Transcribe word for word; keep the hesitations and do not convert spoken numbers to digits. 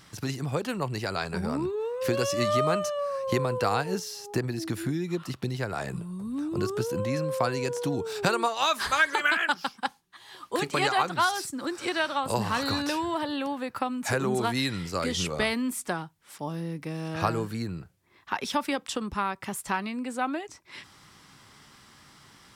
Das will ich heute noch nicht alleine hören. Ich will, dass ihr jemand, jemand da ist, der mir das Gefühl gibt, ich bin nicht allein. Und das bist in diesem Fall jetzt du. Hör doch mal auf, Maxi, Mensch! Und ihr da Angst. draußen, und ihr da draußen. Oh, hallo, Gott. hallo, willkommen zu Halloween, unserer Gespenster-Folge. Halloween. Ich hoffe, ihr habt schon ein paar Kastanien gesammelt.